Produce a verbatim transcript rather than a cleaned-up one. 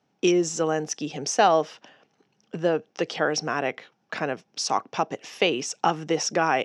is Zelensky himself the the charismatic kind of sock puppet face of this guy?